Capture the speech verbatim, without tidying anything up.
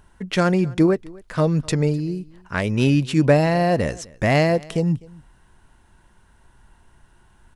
Johnny Do It, come to me. I need you bad as bad can